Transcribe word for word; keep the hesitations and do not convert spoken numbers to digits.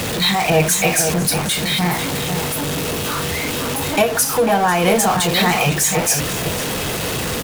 ห้า เอ็กซ์ x คูณ สองจุดห้า x คูณอะไรได้ สองจุดห้า x